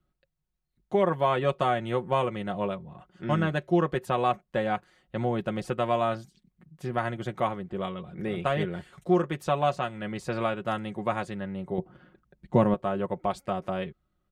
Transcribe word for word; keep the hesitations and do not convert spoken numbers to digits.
korvaa jotain jo valmiina olevaa. Mm. On näitä kurpitsalatteja ja muita, missä tavallaan siis vähän niin kuin sen kahvin tilalle laitetaan. Niin, tai kyllä. Kurpitsa lasagne, missä se laitetaan niin kuin vähän sinne, niin kuin korvataan joko pastaa tai